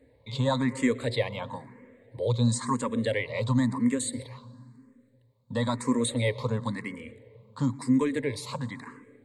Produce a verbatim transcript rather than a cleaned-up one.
계약을 기억하지 아니하고 모든 사로잡은 자를 에돔에 넘겼습니다. 내가 두로성에 불을 보내리니 그 궁궐들을 사르리라.